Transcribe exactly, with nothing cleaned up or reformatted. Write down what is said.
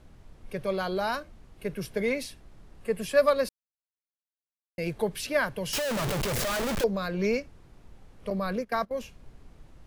και το Λαλά και τους τρεις και τους έβαλες. Η κοψιά, το σώμα, το κεφάλι, το μαλλί, το μαλλί κάπως